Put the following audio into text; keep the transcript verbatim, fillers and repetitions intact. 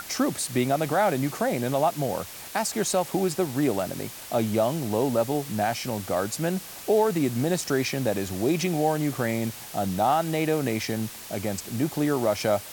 troops being on the ground in Ukraine, and a lot more. Ask yourself, who is the real enemy? A young, low-level National Guardsman, or the administration that is waging war in Ukraine, a non-NATO nation, against nuclear Russia,